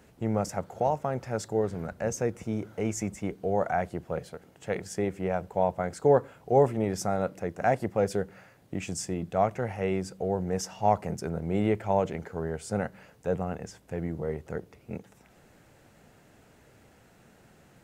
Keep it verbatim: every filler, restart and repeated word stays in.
You must have qualifying test scores on the S A T, A C T, or Accuplacer. Check to see if you have a qualifying score, or if you need to sign up to take the Accuplacer, you should see Doctor Hayes or Miss Hawkins in the Media College and Career Center. Deadline is February thirteenth.